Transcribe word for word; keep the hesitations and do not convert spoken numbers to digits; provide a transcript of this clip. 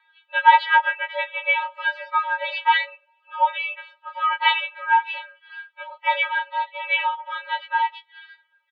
The match happened between India versus Bangladesh and no names for any corruption. No, anyone but India won that match.